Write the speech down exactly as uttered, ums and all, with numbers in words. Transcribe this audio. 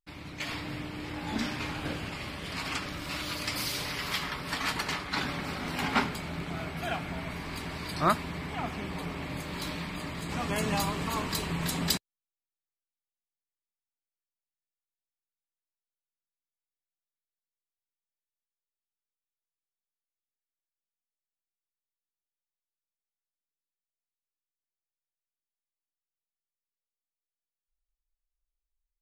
啊？